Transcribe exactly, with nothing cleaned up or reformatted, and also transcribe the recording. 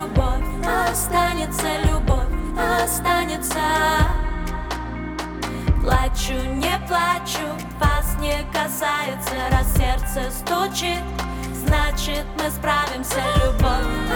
Любовь останется, любовь останется. Плачу, не плачу, вас не касается. Раз сердце стучит, значит мы справимся. Любовь